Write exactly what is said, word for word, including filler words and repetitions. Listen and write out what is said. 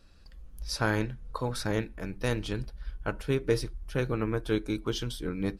Sine, cosine, and tangent are three basic trigonometric equations you'll need.